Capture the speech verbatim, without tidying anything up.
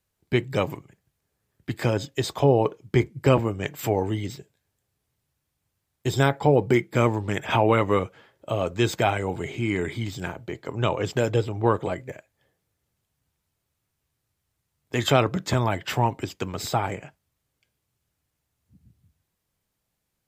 big government, because it's called big government for a reason. It's not called big government. However, uh, this guy over here, he's not big government. No, it's, it doesn't work like that. They try to pretend like Trump is the Messiah.